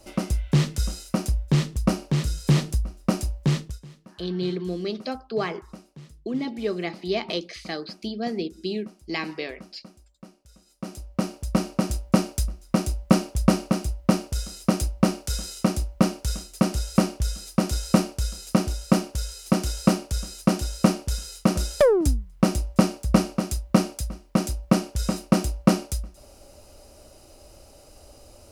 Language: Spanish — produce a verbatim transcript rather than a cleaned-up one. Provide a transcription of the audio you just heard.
En el momento actual, una biografía exhaustiva de Pierre Lambert.